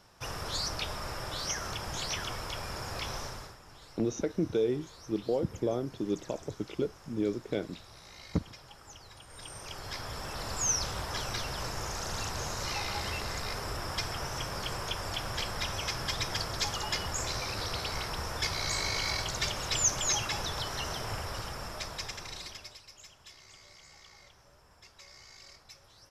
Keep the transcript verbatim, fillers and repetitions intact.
On the second day, the boy climbed to the top of a cliff near the camp.